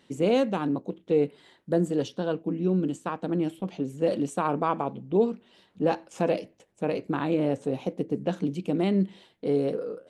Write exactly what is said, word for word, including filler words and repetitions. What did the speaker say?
زاد عن ما كنت بنزل اشتغل كل يوم من الساعة تمانية الصبح للز- للساعة أربعة بعد الظهر. لا، فرقت فرقت معايا في حتة الدخل دي كمان. آه،